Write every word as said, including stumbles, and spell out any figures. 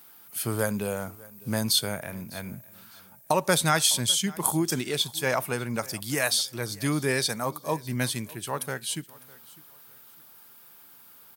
verwende mensen. En, en alle personages zijn supergoed. En de eerste twee afleveringen dacht ik, yes, let's do this. En ook, ook die mensen die in het resort werken, super.